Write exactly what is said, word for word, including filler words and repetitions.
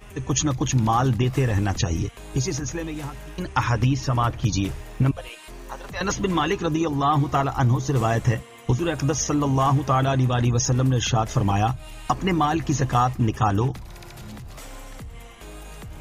कुछ न कुछ माल देते रहना चाहिए। इसी सिलसिले में यहाँ तीन अहदीस समाअत कीजिए। नंबर एक, हजरत अनस बिन मालिक रदी अल्लाह ताला अन्हु से रिवायत है, हुजूर अक़दस सल्लल्लाहु ताला अलैहि वसल्लम ने इरशाद फरमाया, अपने माल की ज़कात निकालो